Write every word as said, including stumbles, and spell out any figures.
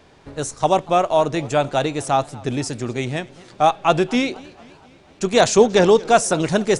इस खबर पर और अधिक जानकारी के साथ दिल्ली से जुड़ गई हैं अदिति। चूंकि अशोक गहलोत का संगठन के